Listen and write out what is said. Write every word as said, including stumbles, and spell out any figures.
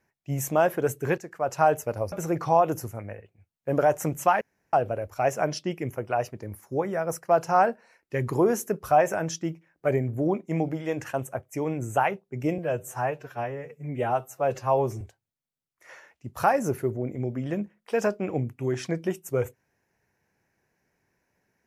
diesmal für das dritte Quartal zweitausendneunzehn, Rekorde zu vermelden. Denn bereits zum zweiten Mal war der Preisanstieg im Vergleich mit dem Vorjahresquartal der größte Preisanstieg bei den Wohnimmobilientransaktionen seit Beginn der Zeitreihe im Jahr zweitausend. Die Preise für Wohnimmobilien kletterten um durchschnittlich zwölf Prozent.